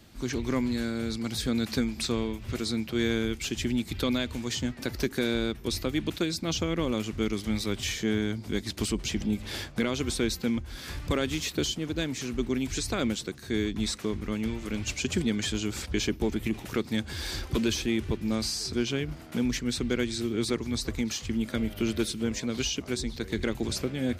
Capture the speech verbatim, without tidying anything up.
Jakoś ogromnie zmartwiony tym, co prezentuje przeciwnik i to, na jaką właśnie taktykę postawi, bo to jest nasza rola, żeby rozwiązać, w jaki sposób przeciwnik gra, żeby sobie z tym poradzić. Też nie wydaje mi się, żeby Górnik przez cały mecz tak nisko bronił, wręcz przeciwnie. Myślę, że w pierwszej połowie kilkukrotnie podeszli pod nas wyżej. My musimy sobie radzić z, zarówno z takimi przeciwnikami, którzy decydują się na wyższy pressing, tak jak Raków ostatnio, jak